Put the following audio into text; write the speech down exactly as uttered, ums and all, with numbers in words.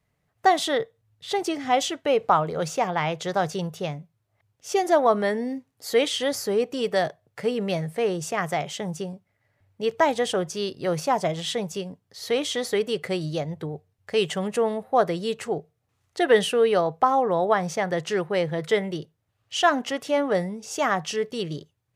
但是圣经还是被保留下来，直到今天。现在我们随时随地的可以免费下载圣经，你带着手机有下载着圣经，随时随地可以研读，可以从中获得益处。这本书有包罗万象的智慧和真理，上知天文，下知地理，